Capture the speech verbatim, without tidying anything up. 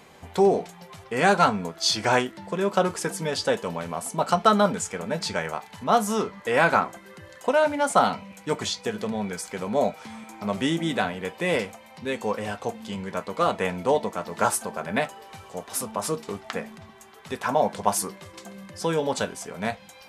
とエアガンの違い、これを軽く説明したいと思います。まあ簡単なんですけどね、違いは。まずエアガン、これは皆さんよく知ってると思うんですけども、あの ビービー 弾入れて、でこうエアコッキングだとか電動とかとガスとかでね、こうパスッパスッと撃って、で弾を飛ばす、そういうおもちゃですよね。